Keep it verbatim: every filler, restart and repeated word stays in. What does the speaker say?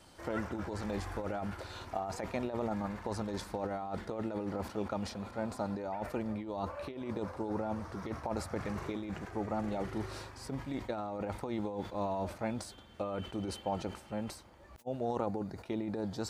two percent for um, uh, second level and one percent for uh, third level referral commission, friends. And they are offering you a K Leader program. To get participate in K Leader program, you have to simply uh, refer your uh, friends uh, to this project, friends. Know more about the K Leader, just